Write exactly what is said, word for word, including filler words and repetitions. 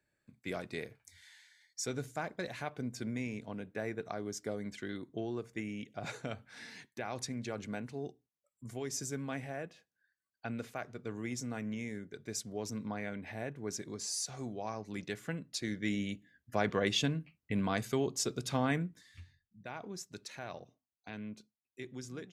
the idea. So the fact that it happened to me on a day that I was going through all of the uh, doubting, judgmental voices in my head, and the fact that the reason I knew that this wasn't my own head was it was so wildly different to the vibration in my thoughts at the time, that was the tell. And it was literally